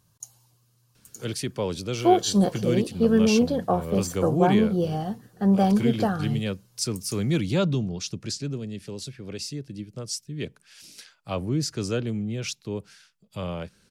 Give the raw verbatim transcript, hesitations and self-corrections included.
Алексей Павлович, даже в предварительном нашем разговоре открыли для меня целый, целый мир. Я думал, что преследование философии в России – это девятнадцатый век. А вы сказали мне, что а,